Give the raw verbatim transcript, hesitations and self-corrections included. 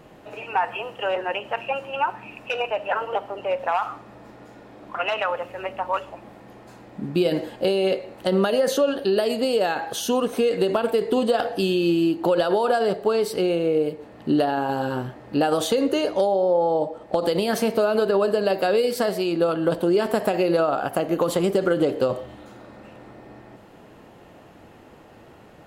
clima dentro del noreste argentino generaríamos una fuente de trabajo con la elaboración de estas bolsas. Bien, eh, en María del Sol la idea surge de parte tuya y colabora después eh, la, la docente o, o tenías esto dándote vuelta en la cabeza y lo, lo estudiaste hasta que lo, hasta que conseguiste el proyecto.